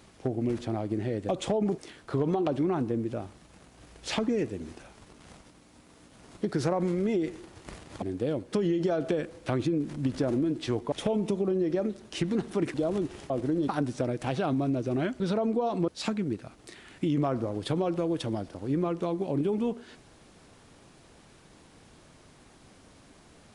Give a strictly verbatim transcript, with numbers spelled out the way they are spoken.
복음을 전하긴 해야 돼. 아, 처음부터 그것만 가지고는 안 됩니다. 사귀어야 됩니다. 그 사람이 하는데요. 또 얘기할 때 당신 믿지 않으면 지옥 가. 처음부터 그런 얘기하면 기분 나쁘게 얘기하면 아, 그런 얘기 안 듣잖아요. 다시 안 만나잖아요. 그 사람과 뭐 사귀입니다. 이 말도 하고 저 말도 하고 저 말도 하고 이 말도 하고 어느 정도